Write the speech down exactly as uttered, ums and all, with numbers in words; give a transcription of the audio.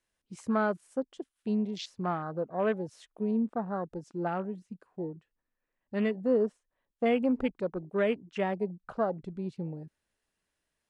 He smiled such a fiendish smile that Oliver screamed for help as loud as he could, and at this Fagin picked up a great jagged club to beat him with.